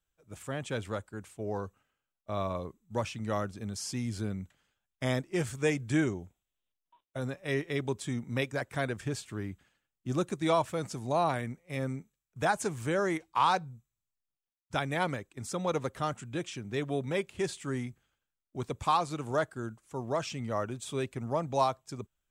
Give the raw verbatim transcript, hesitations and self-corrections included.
the franchise record for uh, rushing yards in a season. And if they do, and a- able to make that kind of history, you look at the offensive line, and that's a very odd dynamic and somewhat of a contradiction. They will make history with a positive record for rushing yardage so they can run block to the